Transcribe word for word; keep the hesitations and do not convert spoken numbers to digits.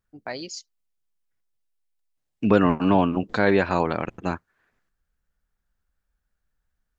un país. Bueno, no, nunca he viajado, la verdad.